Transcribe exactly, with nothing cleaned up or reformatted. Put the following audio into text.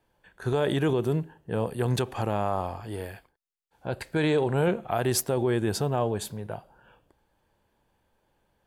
그가 이르거든 영접하라. 예. 아, 특별히 오늘 아리스다고에 대해서 나오고 있습니다.